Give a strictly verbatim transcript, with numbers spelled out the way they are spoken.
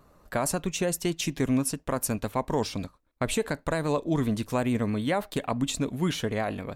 отказ от участия четырнадцать процентов опрошенных. Вообще, как правило, уровень декларируемой явки обычно выше реального,